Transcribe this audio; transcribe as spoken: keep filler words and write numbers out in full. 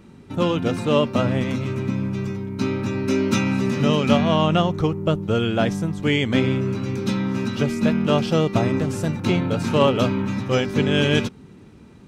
hold us or bind. No law, no code, but the license we made. Just that law shall bind us and keep us for love, for infinite.